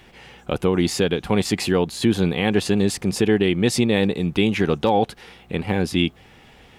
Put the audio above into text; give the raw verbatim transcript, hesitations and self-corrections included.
Authorities said that twenty-six-year-old Susan Anderson is considered a missing and endangered adult and has the